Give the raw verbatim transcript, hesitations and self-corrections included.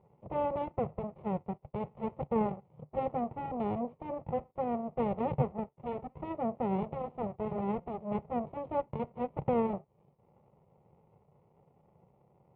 ตาได้ตกเป็นข่าวกับแอปทัศน์โดยเป็นข้อนั้นซึ่งพบกันแต่ได้ออกมาเคลียร์ทุกข้อสงสัยโดยส่งไปแล้วแต่นักคนที่ชอบแอปทัศน์